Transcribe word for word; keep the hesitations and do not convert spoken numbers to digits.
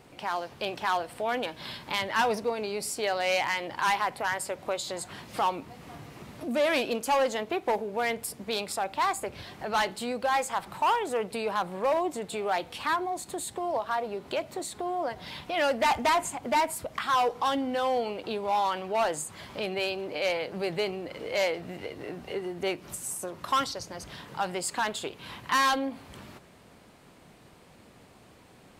in California. And I was going to U C L A, and I had to answer questions from very intelligent people who weren't being sarcastic about, do you guys have cars, or do you have roads, or do you ride camels to school, or how do you get to school? And you know, that that's that's how unknown Iran was in the uh, within uh, the, the consciousness of this country. Um,